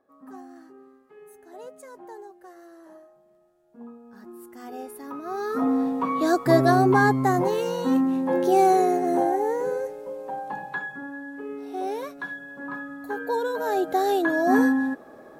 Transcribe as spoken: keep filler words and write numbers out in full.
か、疲れちゃったのか。お疲れ様。よく頑張ったね。ぎゅー。え？心が痛いの？